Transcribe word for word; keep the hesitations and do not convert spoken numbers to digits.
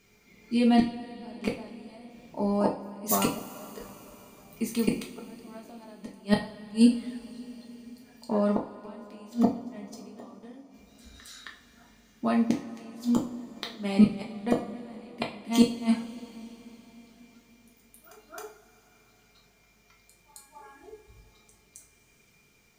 ये मैंने हरी डाली है और इसके बाद इसके ऊपर मैं थोड़ा सा हरा धनिया डालूंगी और one teaspoon red chilli powder, one teaspoon marinate powder मैंने किया है,